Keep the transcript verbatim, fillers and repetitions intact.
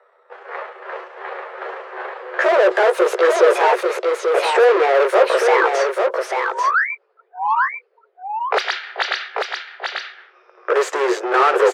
Curly both species have extraordinary vocal sounds. Vocal sounds. But it's these non-vocal